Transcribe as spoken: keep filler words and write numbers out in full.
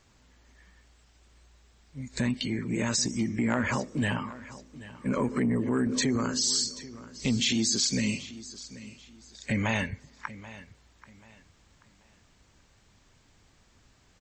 We thank you. We ask that you be our help now and open your word to us in Jesus' name. Amen. Amen.